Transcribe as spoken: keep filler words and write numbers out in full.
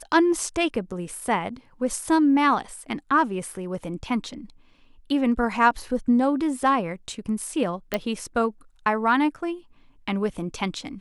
unmistakably said with some malice and obviously with intention, even perhaps with no desire to conceal that he spoke ironically and with intention.